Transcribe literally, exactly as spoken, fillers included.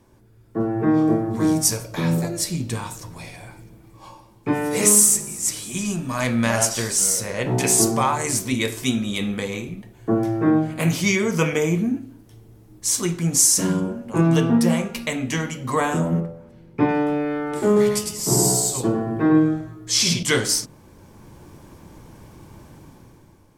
Reeds of Athens he doth wear. This is he, my master said, despise the Athenian maid. And here the maiden, sleeping sound on the dank and dirty ground. Pretty soul, she durst